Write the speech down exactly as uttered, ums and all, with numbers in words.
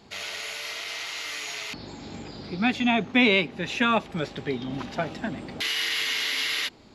Imagine how big the shaft must have been on the Titanic.